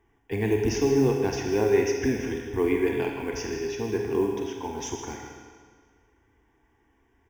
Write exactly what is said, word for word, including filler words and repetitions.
En el episodio La ciudad de Springfield prohíbe la comercialización de productos con azúcar.